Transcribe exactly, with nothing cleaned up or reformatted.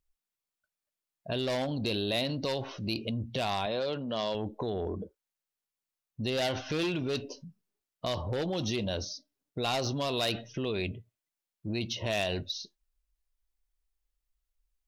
along the length of the entire nerve cord. They are filled with a homogeneous plasma-like fluid which helps